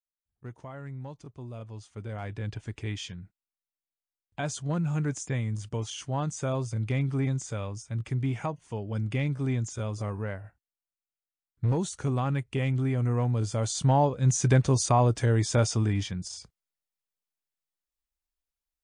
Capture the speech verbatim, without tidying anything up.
requiring multiple levels for their identification. S one hundred stains both Schwann cells and ganglion cells and can be helpful when ganglion cells are rare. Most colonic ganglioneuromas are small incidental solitary sessile lesions.